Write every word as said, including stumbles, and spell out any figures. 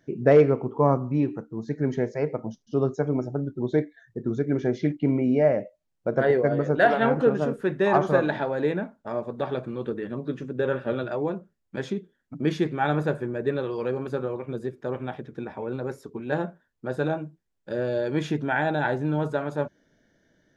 دايره قطرها كبير، فالتروسيكل مش هيسعفك، مش هتقدر تسافر مسافات بالتروسيكل، التروسيكل مش هيشيل كميات، فانت ايوه بتحتاج ايوه، مثلا لا تقول احنا انا همشي ممكن مثلا نشوف في الدايره مثلا اللي عشرة. حوالينا، هوضح لك النقطه دي. احنا ممكن نشوف الدايره اللي حوالينا الاول، ماشي، مشيت معانا مثلا في المدينه القريبه، مثلا لو رحنا زفت، رحنا حته اللي حوالينا بس كلها مثلا، آه مشيت معانا، عايزين نوزع مثلا